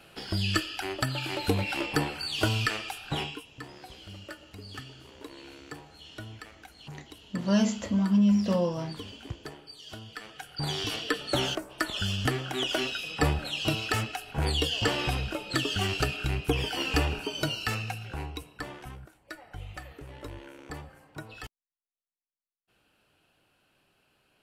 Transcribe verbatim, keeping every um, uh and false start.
Вест магнітола.